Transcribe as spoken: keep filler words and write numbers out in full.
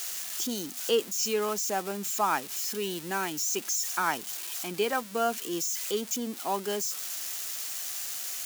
T eight zero seven five three nine six I, and date of birth is eighteenth August